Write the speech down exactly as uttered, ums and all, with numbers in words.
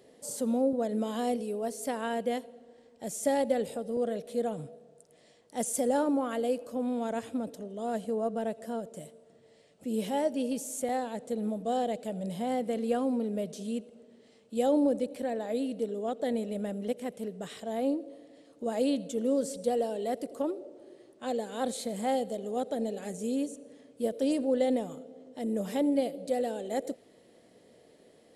السمو والمعالي والسعادة، السادة الحضور الكرام، السلام عليكم ورحمة الله وبركاته. في هذه الساعة المباركة من هذا اليوم المجيد، يوم ذكرى العيد الوطني لمملكة البحرين وعيد جلوس جلالتكم على عرش هذا الوطن العزيز، يطيب لنا أن نهنئ جلالتكم